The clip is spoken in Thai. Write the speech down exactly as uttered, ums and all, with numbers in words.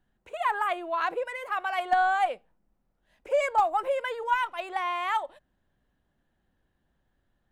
พี่อะไรวะพี่ไม่ได้ทำอะไรเลยพี่บอกว่าพี่ไม่ว่างไปแล้ว